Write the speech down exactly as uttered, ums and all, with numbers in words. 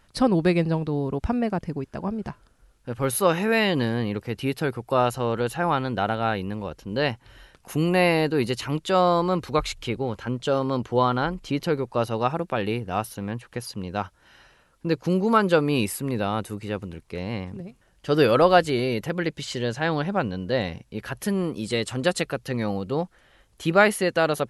천오백 엔 정도로 판매가 되고 있다고 합니다. 네, 벌써 해외에는 이렇게 디지털 교과서를 사용하는 나라가 있는 것 같은데 국내에도 이제 장점은 부각시키고 단점은 보완한 디지털 교과서가 하루빨리 나왔으면 좋겠습니다. 근데 궁금한 점이 있습니다. 두 기자분들께. 네. 저도 여러 가지 태블릿 피시를 사용을 해봤는데 이 같은 이제 전자책 같은 경우도 디바이스에 따라서